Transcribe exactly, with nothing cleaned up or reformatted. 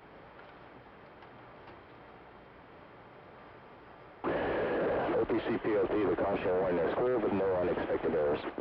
O P C P O P, the caution warning is clear with no unexpected errors.